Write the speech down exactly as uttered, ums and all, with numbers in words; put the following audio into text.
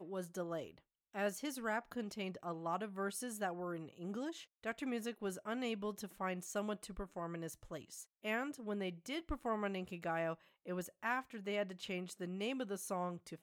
was delayed. As his rap contained a lot of verses that were in English, Doctor Music was unable to find someone to perform in his place. And when they did perform on Inkigayo, it was after they had to change the name of the song to